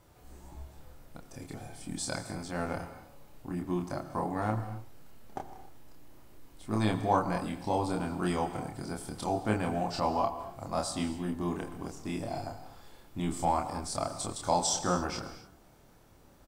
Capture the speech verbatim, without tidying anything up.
Take a few seconds here to reboot that program. It's really important that you close it and reopen it, because if it's open, it won't show up unless you reboot it with the uh, new font inside. So it's called Skirmisher.